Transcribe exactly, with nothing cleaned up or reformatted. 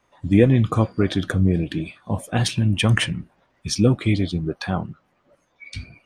The unincorporated community of Ashland Junction is located in the town.